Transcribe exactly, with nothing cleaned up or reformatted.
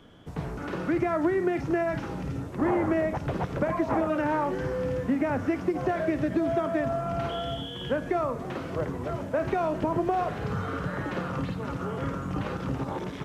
We got Remix next. Remix. Bakersfield in the house. You got sixty seconds to do something. Let's go. Let's go. Pump them up.